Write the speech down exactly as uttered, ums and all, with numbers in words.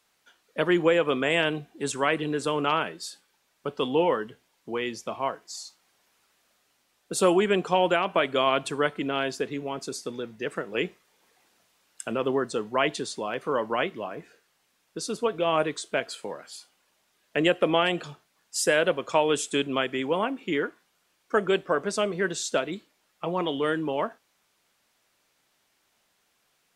Every way of a man is right in his own eyes, but the Lord weighs the hearts. So we've been called out by God to recognize that he wants us to live differently. In other words, a righteous life or a right life. This is what God expects for us. And yet the mindset of a college student might be, well, I'm here for a good purpose. I'm here to study. I want to learn more.